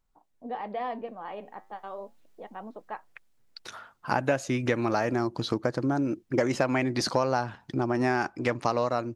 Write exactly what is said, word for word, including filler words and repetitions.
nggak ada game lain atau yang kamu suka? Ada sih game lain yang aku suka, cuman nggak bisa main di sekolah. Namanya game Valorant.